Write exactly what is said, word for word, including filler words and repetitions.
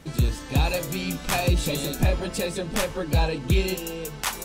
Just gotta be patient. Chasing pepper, chasing pepper, gotta get it.